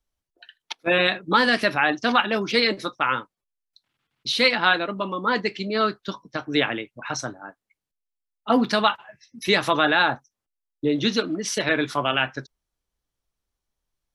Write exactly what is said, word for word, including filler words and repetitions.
فماذا تفعل؟ تضع له شيئا في الطعام. الشيء هذا ربما مادة كيميائية تقضي عليه، وحصل هذا. أو تضع فيها فضلات، لأن جزء من السحر الفضلات